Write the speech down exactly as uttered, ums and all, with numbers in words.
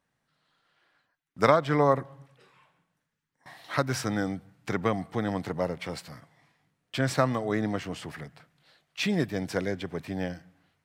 Dragilor, haideți să ne întrebăm, punem întrebarea aceasta. Ce înseamnă o inimă și un suflet? Cine te înțelege pe tine